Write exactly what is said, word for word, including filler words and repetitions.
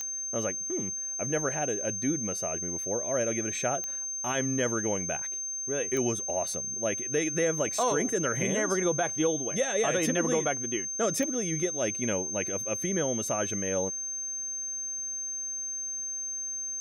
And I was like, hmm, I've never had a, a dude massage me before. All right, I'll give it a shot. I'm never going back. Really? It was awesome. Like, they, they have, like, strength oh, in their hands. You're never going to go back the old way. Yeah, yeah. I thought you're never going back to the dude. No, typically you get, like, you know, like a, a female massage a male.